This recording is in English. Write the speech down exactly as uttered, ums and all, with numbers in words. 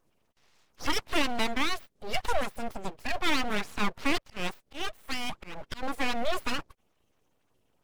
Patreon members, you can listen to the Drew Barrymore Show podcast ad-free on Amazon Music,